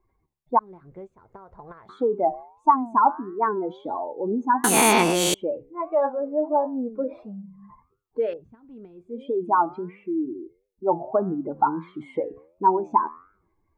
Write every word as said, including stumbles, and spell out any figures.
让两个小道童啊睡得像小比一样的熟，我们小比每次睡，那个不是昏迷不行。对，小比每一次睡觉就是用昏迷的方式睡。那我想